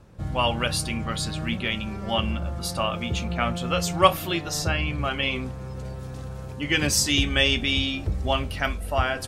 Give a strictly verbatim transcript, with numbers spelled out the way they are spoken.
while resting versus regaining one at the start of each encounter. That's roughly the same. I mean, you're going to see maybe one campfire to